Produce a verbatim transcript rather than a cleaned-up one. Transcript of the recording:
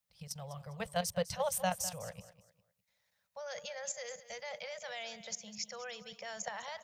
he's no longer with us, but tell us that story. Well, you know, so it, it is a very interesting story because I had